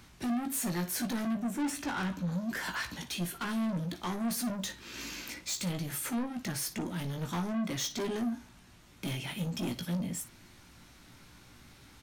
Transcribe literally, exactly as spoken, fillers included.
Benutze dazu deine bewusste Atmung. Atme tief ein und aus und stell dir vor, dass du einen Raum der Stille, der ja in dir drin ist,